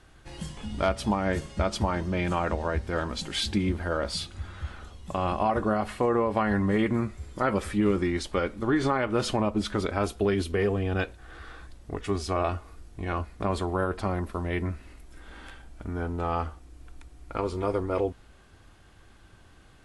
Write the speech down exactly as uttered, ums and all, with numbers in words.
That's my that's my main idol right there, Mister Steve Harris. Uh, autographed photo of Iron Maiden. I have a few of these, but the reason I have this one up is because it has Blaze Bayley in it, which was, uh, you know, that was a rare time for Maiden. And then uh, that was another metal.